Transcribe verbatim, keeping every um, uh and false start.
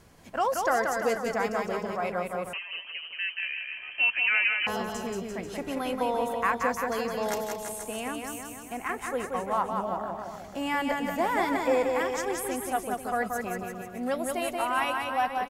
It all starts with the Dymo label writer to print shipping labels, address labels, stamps, and actually a lot more. And then it actually syncs up with card scanning. In real estate, I collect